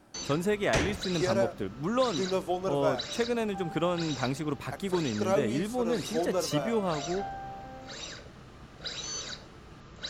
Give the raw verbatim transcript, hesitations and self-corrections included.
전 세계에 알릴 수 있는 방법들, 물론 어, 최근에는 좀 그런 방식으로 바뀌고는 있는데 일본은 진짜 집요하고